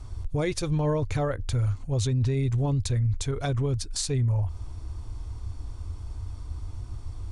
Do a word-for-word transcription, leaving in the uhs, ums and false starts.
Weight of moral character was indeed wanting to Edward Seymour.